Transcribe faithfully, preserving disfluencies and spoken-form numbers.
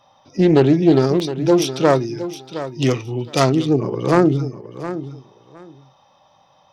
i meridionals d'Austràlia i els voltants de Nova Zelanda.